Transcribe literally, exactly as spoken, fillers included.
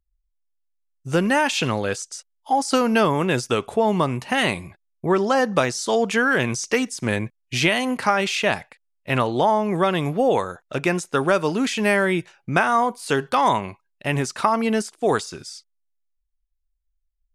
The Nationalists, also known as the Kuomintang, were led by soldier and statesman Chiang Kai-shek in a long-running war against the revolutionary Mao Zedong and his communist forces.